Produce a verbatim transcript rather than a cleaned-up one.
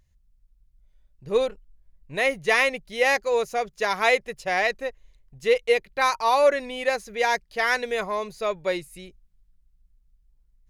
धुर, नहि जानि किएक ओसब चाहैत छथि जे एकटा आओर नीरस व्याख्यानमे हमसब बैसी।